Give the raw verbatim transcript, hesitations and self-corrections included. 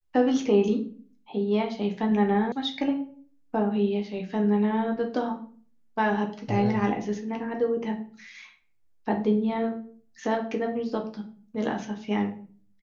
فبالتالي هي شايفة ان انا مشكلة، فهي شايفة ان انا ضدها، فبتتعامل تمام. على اساس ان انا عدوتها. فالدنيا بسبب كده مش ظابطة للأسف يعني.